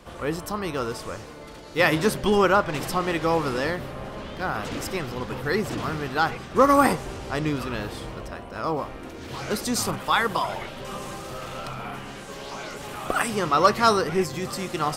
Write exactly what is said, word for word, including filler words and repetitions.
Or is it telling me to go this way? Yeah, he just blew it up and he's telling me to go over there. God, this game's a little bit crazy. Why am I gonna die? Run away! I knew he was gonna attack that. Oh well. Let's do some fireball. Bam! I like how the, his jutsu you can also